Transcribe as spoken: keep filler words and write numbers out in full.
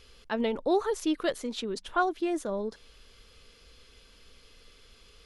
I've known all her secrets since she was twelve years old.